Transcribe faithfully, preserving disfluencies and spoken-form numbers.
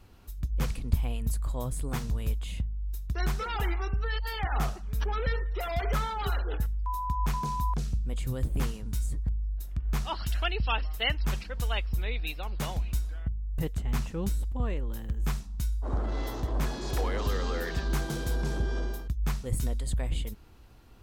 It contains coarse language. They're not even there! What is going on? Mature themes. Oh, twenty-five cents for Triple X movies, I'm going. Potential spoilers. Spoiler alert. Listener discretion